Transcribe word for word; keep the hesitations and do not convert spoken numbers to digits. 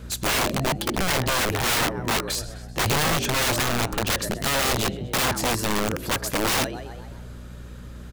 Keep in mind how it works. The hinge horizontal projects the image, it bounces and reflects the light.